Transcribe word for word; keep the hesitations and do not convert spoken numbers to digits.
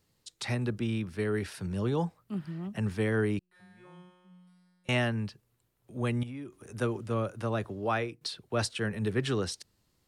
tend to be very familial mm-hmm. and very, and when you, the, the, the like white Western individualist